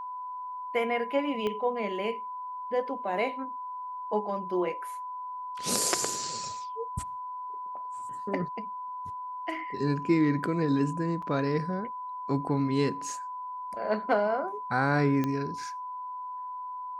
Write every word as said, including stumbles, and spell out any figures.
tener que vivir con el ex de tu pareja o con tu ex. Tener que vivir con el ex de mi pareja o con mi ex. Ajá. Ay, Dios.